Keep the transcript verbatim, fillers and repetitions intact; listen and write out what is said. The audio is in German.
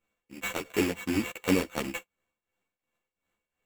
die Seite noch nicht anerkannt.